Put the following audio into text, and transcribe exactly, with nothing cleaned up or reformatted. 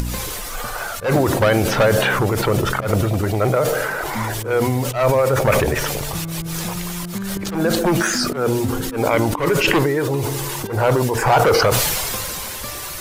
Ja gut, mein Zeithorizont ist gerade ein bisschen durcheinander, ähm, aber das macht ja nichts. Ich bin letztens ähm, in einem College gewesen und habe über Vaterschaft